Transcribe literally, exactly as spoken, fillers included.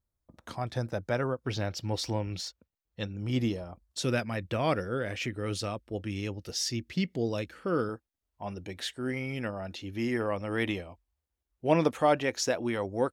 content that better represents Muslims in the media, so that my daughter, as she grows up, will be able to see people like her on the big screen or on T V or on the radio. One of the projects that we are working